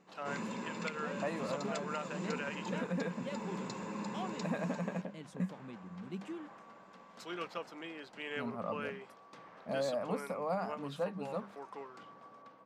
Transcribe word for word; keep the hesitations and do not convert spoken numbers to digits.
time to get better at hey, something that we're not that good at each other. Elles sont formées de molécules. Toledo Tough to me is being able to play disciplined, relentless football for four quarters.